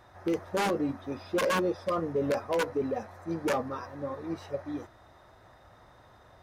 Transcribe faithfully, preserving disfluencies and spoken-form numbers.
به طوری که شعرشان به لحاظ لفظی یا معنایی شبیه